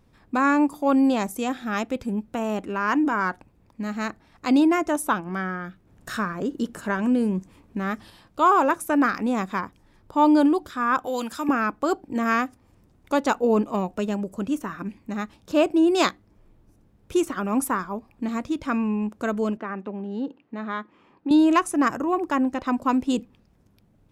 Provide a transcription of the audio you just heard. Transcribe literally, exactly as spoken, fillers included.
บางคนเนี่ยเสียหายไปถึงแปดล้านบาทนะคะอันนี้น่าจะสั่งมาขายอีกครั้งหนึ่งนะก็ลักษณะเนี่ยค่ะพอเงินลูกค้าโอนเข้ามาปุ๊บนะคะก็จะโอนออกไปยังบุคคลที่สามนะคะเคสนี้เนี่ยพี่สาวน้องสาวนะคะที่ทำกระบวนการตรงนี้นะคะมีลักษณะร่วมกันกระทำความผิด